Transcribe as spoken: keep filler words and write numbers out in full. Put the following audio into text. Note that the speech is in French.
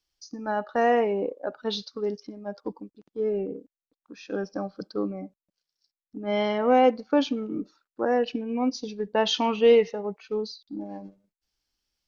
cinéma après, et après j'ai trouvé le cinéma trop compliqué, et du coup je suis restée en photo, mais, mais ouais, des fois je me, ouais, je me demande si je vais pas changer et faire autre chose. Mais,